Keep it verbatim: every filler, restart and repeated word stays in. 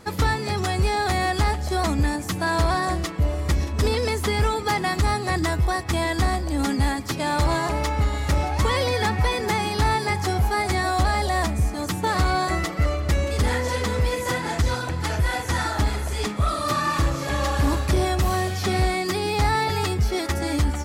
Afanye mwenyewe anachoona sawa. Mimi siruba na ngangana kwake ananiona chawa. Kweli napenda ila anachofanya wala sio sawa. Kinachonumiza nachokataza hawezi kuacha. Okay, mwacheni alichiti.